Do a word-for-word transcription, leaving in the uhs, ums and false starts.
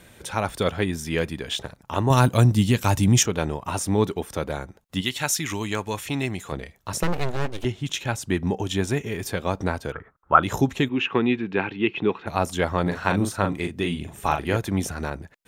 طرفدارهای زیادی داشتن، اما الان دیگه قدیمی شدن و از مد افتادن. دیگه کسی رویا بافی نمیکنه. اصلا اینقدر دیگه هیچ کس به معجزه اعتقاد نداره. ولی خوب که گوش کنید، در یک نقطه از جهان هنوز هم عده‌ای فریاد میزنن